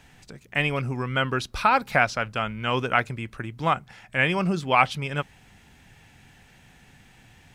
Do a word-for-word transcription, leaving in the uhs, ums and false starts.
Anyone who remembers podcasts I've done know that I can be pretty blunt. And anyone who's watched me in a